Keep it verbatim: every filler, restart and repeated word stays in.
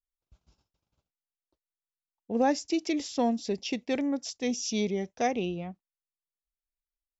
властитель солнца четырнадцатая серия, корея